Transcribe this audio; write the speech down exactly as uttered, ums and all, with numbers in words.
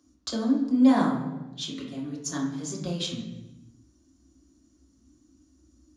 Don't know, she began with some hesitation.